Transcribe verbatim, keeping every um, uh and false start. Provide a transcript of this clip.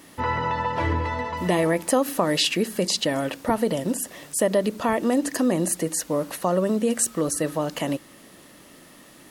Director of Forestry Fitzgerald Providence said the department commenced its work following the explosive volcanic